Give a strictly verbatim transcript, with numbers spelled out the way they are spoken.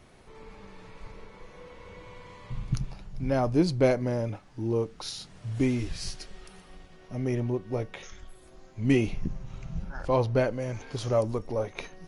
Now this Batman looks beast. I made him look like me. If I was Batman, this is what I would look like.